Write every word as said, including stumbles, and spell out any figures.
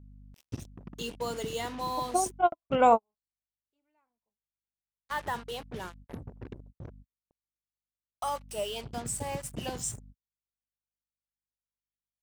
Y podríamos... Ah, también blanco. Ok, entonces los